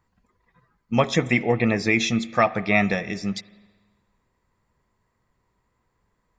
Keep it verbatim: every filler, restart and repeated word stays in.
Much of the organization's propaganda is intended